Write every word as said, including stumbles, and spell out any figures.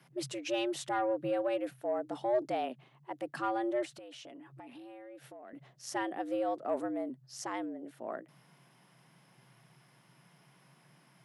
Mister James Starr will be awaited for the whole day at the Callender Station by Harry Ford, son of the old overman Simon Ford.